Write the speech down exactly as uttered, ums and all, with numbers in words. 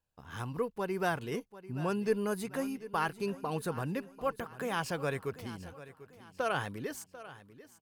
हाम्रो परिवारले मन्दिर नजिकै पार्किङ पाउँछ भन्ने पटक्कै आशा गरेको थिइनँ, तर हामीले